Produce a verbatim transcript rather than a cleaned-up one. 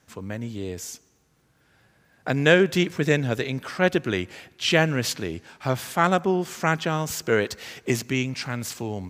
for many years. And know deep within her that incredibly, generously, her fallible, fragile spirit is being transformed.